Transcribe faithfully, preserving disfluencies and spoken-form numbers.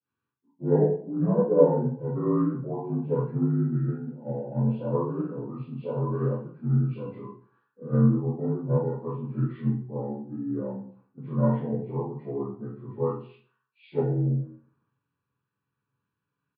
Well, we had um, a very important uh, community meeting uh, on a Saturday, a recent Saturday at the community center, and we were going to have a presentation from the um, International Observatory of Nature's Rights. So